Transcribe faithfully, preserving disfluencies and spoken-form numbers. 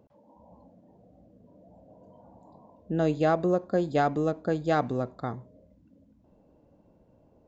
но яблоко яблоко яблоко